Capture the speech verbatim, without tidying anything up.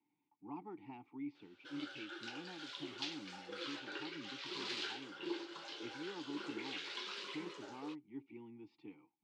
Robert Half research indicates nine out of ten hiring managers are having difficulty hiring. If you are voting roles, chances are you're feeling this too.